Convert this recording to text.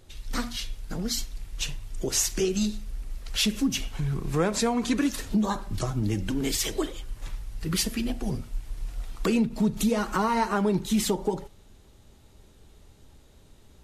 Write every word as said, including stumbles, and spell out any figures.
Taci, auzi? Ce? O sperii și fuge. Vroiam să iau un chibrit. Nu, Doamne Dumnezeule, trebuie să fii nebun. Păi în cutia aia am închis-o cu